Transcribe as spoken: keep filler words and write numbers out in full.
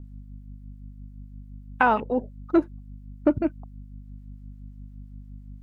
Ah, oh.